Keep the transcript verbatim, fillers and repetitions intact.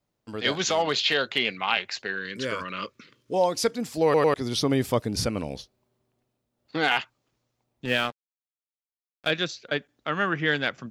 It was game. always Cherokee in my experience yeah. growing up. Well, except in Florida, because there's so many fucking Seminoles. Yeah. Yeah. I just, I, I remember hearing that from